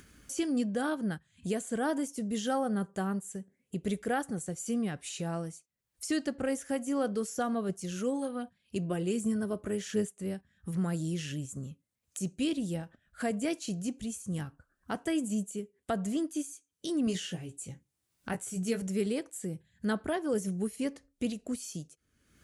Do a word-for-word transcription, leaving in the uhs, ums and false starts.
Совсем недавно я с радостью бежала на танцы и прекрасно со всеми общалась. Все это происходило до самого тяжелого и болезненного происшествия в моей жизни. Теперь я ходячий депрессняк. Отойдите, подвиньтесь и не мешайте. Отсидев две лекции, направилась в буфет перекусить.